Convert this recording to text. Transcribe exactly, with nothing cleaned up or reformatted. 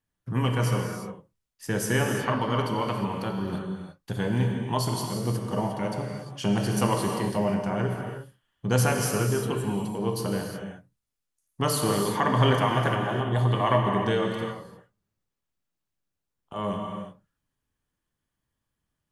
هم كسبوا. سياسيا الحرب غيرت الوضع في المنطقه كلها. انت فاهمني؟ مصر استردت الكرامه بتاعتها عشان نكسه سبعة وستين طبعا انت عارف. وده ساعد السادات يدخل في مفاوضات سلام. بس والحرب خلت عامه العالم ياخد العرب بجديه اكتر. اه.